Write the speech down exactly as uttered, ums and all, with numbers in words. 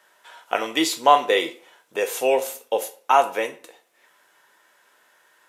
And on this Monday, the fourth of Advent,